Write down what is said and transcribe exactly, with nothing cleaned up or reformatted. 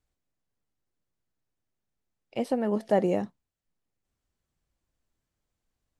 Eso me gustaría.